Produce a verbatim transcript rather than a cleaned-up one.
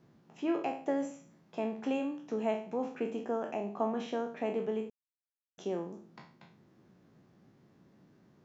Few actors can claim to have both critical and commercial credibility on the scale.